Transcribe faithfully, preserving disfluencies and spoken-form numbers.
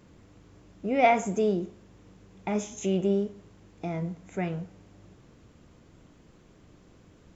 U S D S G D and franc